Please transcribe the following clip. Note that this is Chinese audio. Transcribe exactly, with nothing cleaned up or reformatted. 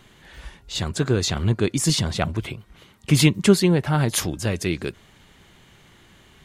想这个想那个，一直想想不停。其实就是因为他还处在这个